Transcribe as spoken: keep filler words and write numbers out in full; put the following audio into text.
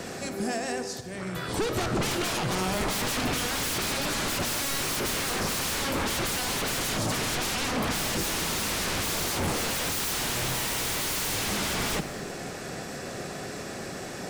has changed.